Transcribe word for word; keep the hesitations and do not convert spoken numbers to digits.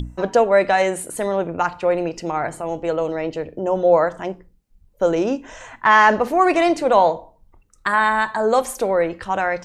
But don't worry guys, Simran will be back joining me tomorrow, so I won't be a Lone Ranger no more, thankfully. Um, before we get into it all, uh, a love story caught our